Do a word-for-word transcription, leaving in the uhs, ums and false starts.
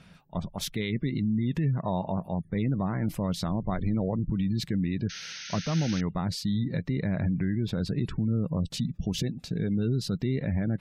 at, at skabe en midte og, og, og bane vejen for et samarbejde hen over den politiske midte. Og der må man jo bare sige, at det er han lykkedes altså hundrede og ti procent med, så det, at han er